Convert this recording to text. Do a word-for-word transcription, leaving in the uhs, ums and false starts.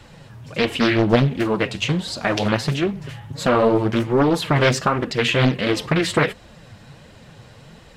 If you win, you will get to choose. I will message you. So the rules for this competition is pretty straightforward.